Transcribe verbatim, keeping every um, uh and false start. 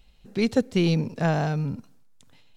pitati um,